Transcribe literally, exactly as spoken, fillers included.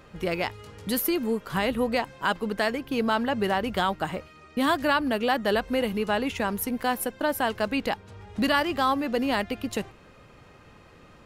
दिया गया, जिससे वो घायल हो गया। आपको बता दें कि ये मामला बिरारी गाँव का है। यहाँ ग्राम नगला दलप में रहने वाले श्याम सिंह का सत्रह साल का बेटा बिरारी गाँव में बनी आटे की चक्की